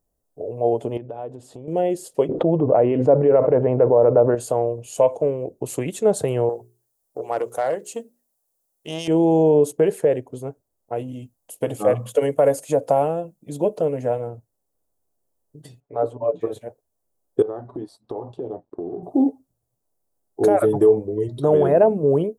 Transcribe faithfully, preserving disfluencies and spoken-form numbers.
uma outra unidade, assim, mas foi tudo. Aí eles abriram a pré-venda agora da versão só com o Switch, né? Sem o, o Mario Kart e os periféricos, né? Aí os Ah, periféricos também parece que já tá esgotando já na- nas lojas, né? será que o estoque era pouco? Ou Cara, vendeu muito não era mesmo? muito.